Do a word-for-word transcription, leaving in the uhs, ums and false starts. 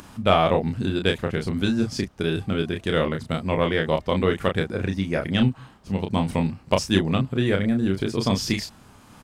därom i det kvarter som vi sitter i när vi dricker öl längs med Norra Legatan. Då är kvarteret Regeringen som har fått namn från Bastionen. Regeringen givetvis. Och sen sist